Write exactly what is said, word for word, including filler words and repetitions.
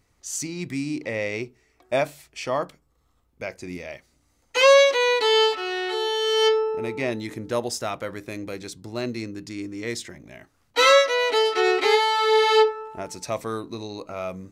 C, B, A, F sharp, back to the A. And again, you can double stop everything by just blending the D and the A string there. That's a tougher little um,